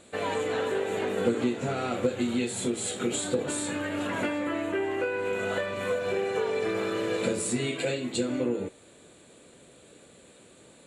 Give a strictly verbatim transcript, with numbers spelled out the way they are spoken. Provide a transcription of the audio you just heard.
በጌታ በኢየሱስ ክርስቶስ ከዚህ ቀን ጀምሮ